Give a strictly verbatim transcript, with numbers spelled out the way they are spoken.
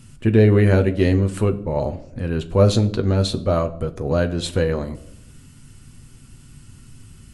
Today we had a game of football. It is pleasant to mess about, but the light is failing.